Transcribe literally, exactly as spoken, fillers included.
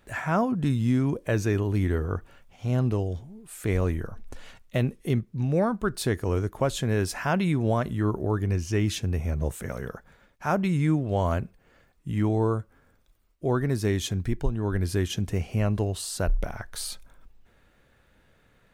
how do you as a leader handle failure? And in, more in particular, the question is, how do you want your organization to handle failure? How do you want your organization, people in your organization, to handle setbacks?